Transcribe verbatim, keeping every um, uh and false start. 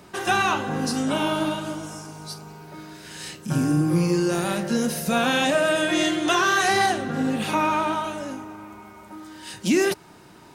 Fire in my head, but heart. You